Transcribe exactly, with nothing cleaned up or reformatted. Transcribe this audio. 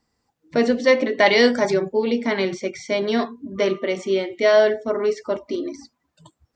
Fue subsecretario de Educación Pública en el sexenio del presidente Adolfo Ruiz Cortines.